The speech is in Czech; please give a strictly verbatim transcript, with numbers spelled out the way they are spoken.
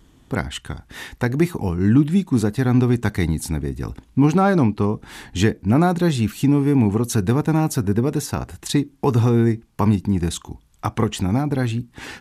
Práška. Tak bych o Ludvíku Zatěrandovi také nic nevěděl. Možná jenom to, že na nádraží v Chinově mu v roce devatenáct set devadesát tři odhalili pamětní desku. A proč na nádraží?